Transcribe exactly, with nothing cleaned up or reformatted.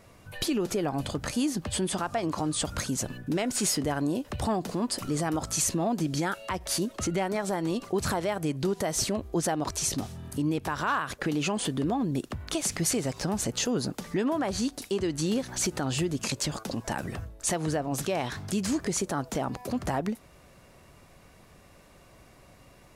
Piloter leur entreprise, ce ne sera pas une grande surprise, même si ce dernier prend en compte les amortissements des biens acquis ces dernières années au travers des dotations aux amortissements. Il n'est pas rare que les gens se demandent « mais qu'est-ce que c'est exactement cette chose ?» Le mot magique est de dire « c'est un jeu d'écriture comptable ». Ça vous avance guère. Dites-vous que c'est un terme comptable